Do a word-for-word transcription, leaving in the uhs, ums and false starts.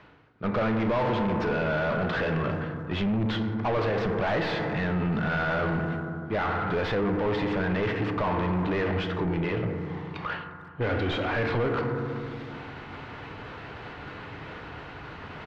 dan kan ik die walvis niet uh, ontgrendelen. Dus je moet, alles heeft een prijs en uh, ja, dus ze hebben een positieve en een negatieve kant en je moet leren om ze te combineren. Ja, dus eigenlijk